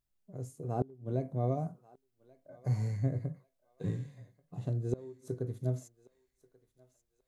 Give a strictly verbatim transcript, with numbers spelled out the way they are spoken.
بس اتعلم ملاكمة بقى. عشان تزود ثقتي في نفسي.